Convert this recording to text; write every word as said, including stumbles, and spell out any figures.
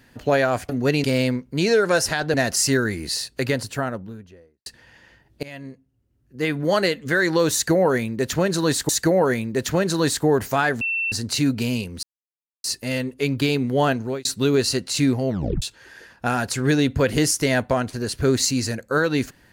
playoff winning game. Neither of us had them in that series against the Toronto Blue Jays. And they won it very low scoring. The Twins only sc- scoring. The Twins only scored five runs in two games. And in game one, Royce Lewis hit two homers uh, to really put his stamp onto this postseason early.